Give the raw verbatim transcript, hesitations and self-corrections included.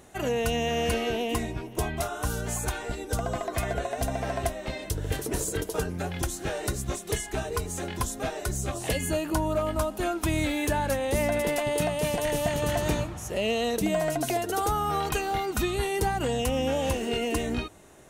El tiempo pasa y no lo haré. Me hacen falta tus gestos, tus caricias, tus besos. Es seguro no te olvidaré. Sé bien que no te olvidaré.